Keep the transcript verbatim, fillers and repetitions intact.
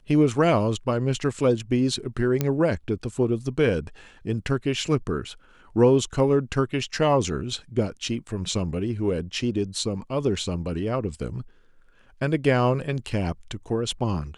He was roused by Mister Fledgeby's appearing erect at the foot of the bed, in Turkish slippers, rose-colored Turkish trousers, got cheap from somebody who had cheated some other somebody out of them, and a gown and cap to correspond.